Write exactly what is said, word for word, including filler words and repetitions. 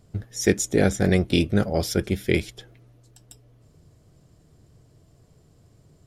setzte er seinen Gegner außer Gefecht.